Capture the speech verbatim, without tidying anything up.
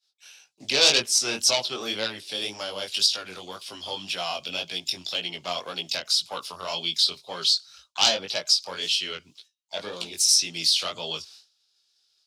Good. It's it's ultimately very fitting. My wife just started a work from home job, and I've been complaining about running tech support for her all week. So of course, I have a tech support issue, and everyone gets to see me struggle with